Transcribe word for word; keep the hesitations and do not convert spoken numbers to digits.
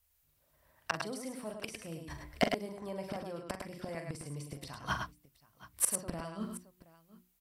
A Josephine Forbes Escape evidentně nechladil tak rychle, jak by si Misty přála. Co pral?